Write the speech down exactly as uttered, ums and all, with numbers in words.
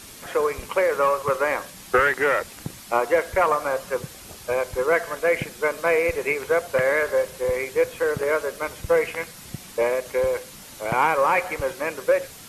so we can clear those with them. Very good. Uh, just tell them that the, that the recommendation's been made, that he was up there, that uh, he did serve the other administration, that uh, I like him as an individual.